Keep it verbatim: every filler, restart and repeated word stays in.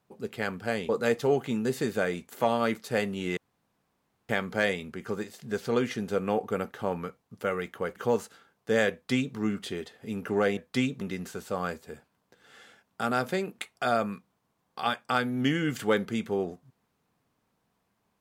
the campaign. But they're talking, this is a five, ten year campaign, because it's the solutions are not going to come very quick, because they're deep rooted, ingrained, deep in society. And I think um, I, I'm moved when people